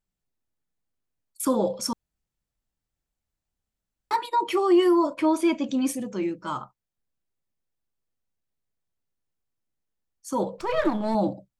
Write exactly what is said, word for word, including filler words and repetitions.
そう、そう。波の共有を強制的にするというか、そう。というのも、